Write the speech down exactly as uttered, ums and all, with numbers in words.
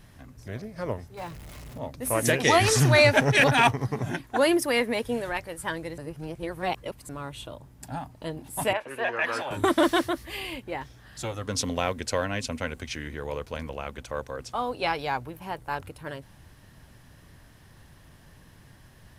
Really? How long? Yeah. Oh, this is William's way of William's way of making the record sound good is looking at here right up to Marshall. Oh. And so, excellent. Yeah. So have there been some loud guitar nights? I'm trying to picture you here while they're playing the loud guitar parts. Oh yeah, yeah. We've had loud guitar nights.